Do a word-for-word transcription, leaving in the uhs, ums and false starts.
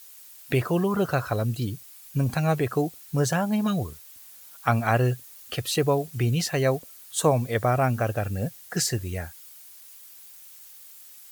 बेखौल' रोखा खालाम दि नोंथाङा बेखौ मोजाङै मावो। आं आरो खेबसेबाव बेनि सायाव सम एबा रां गारगारनो गोसो गैया।